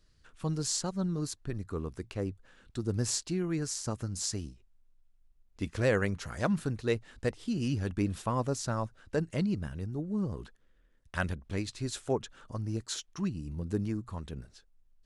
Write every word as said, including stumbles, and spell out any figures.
from the southernmost pinnacle of the cape to the mysterious southern sea, declaring triumphantly that he had been farther south than any man in the world, and had placed his foot on the extreme of the new continent.